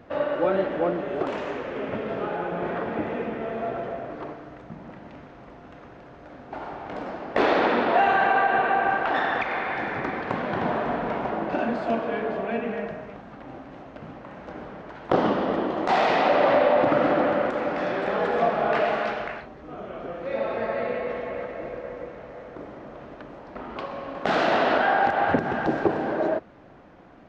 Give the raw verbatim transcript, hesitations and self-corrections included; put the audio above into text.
One, one, one.